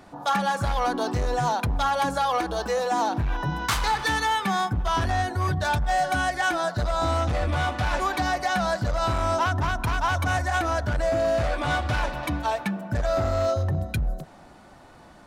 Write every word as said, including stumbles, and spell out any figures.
Parla saola totela, parla saola totela. Tetelema parle nuta peva java java. Ema pa nuta java java. Ak ak ak java tone. Ema pa ay pero.